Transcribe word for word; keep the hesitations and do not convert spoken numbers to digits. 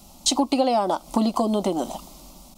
കുട്ടികളെയാണ് പുലി കൊന്നു തിന്നത്.